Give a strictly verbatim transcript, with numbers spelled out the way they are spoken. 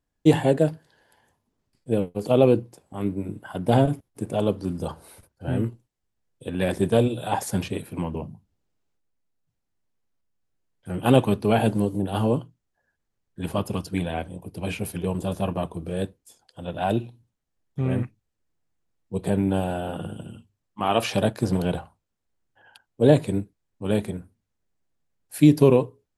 اي حاجه لو اتقلبت عن حدها تتقلب ضدها. مم. تمام. الاعتدال احسن شيء في الموضوع. تمام. انا كنت واحد مدمن قهوه لفتره طويله، يعني كنت بشرب في اليوم ثلاث اربع كوبايات على الاقل. مم. تمام. وكان آه، ما اعرفش اركز من غيرها. ولكن ولكن في طرق